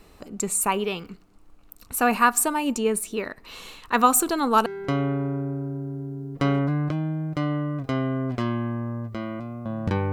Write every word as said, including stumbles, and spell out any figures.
deciding. So I have some ideas here. I've also done a lot of